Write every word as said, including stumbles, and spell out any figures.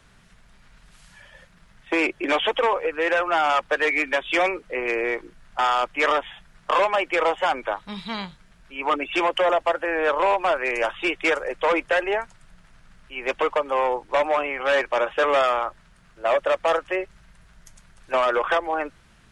Sí, y nosotros era una peregrinación eh, a tierras Roma y Tierra Santa. Uh-huh. Y bueno, hicimos toda la parte de Roma, de Asís, tierra, toda Italia, y después cuando vamos a Israel para hacer la, la otra parte, nos alojamos en